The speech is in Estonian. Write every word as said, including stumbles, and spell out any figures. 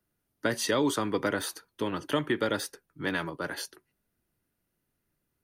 Pätsi ausamba pärast, Donald Trumpi pärast, Venemaa pärast.